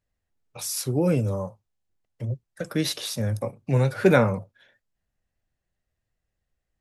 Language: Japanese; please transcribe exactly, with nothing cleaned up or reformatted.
あ、すごいな。全く意識してないかも。もうなんか普段、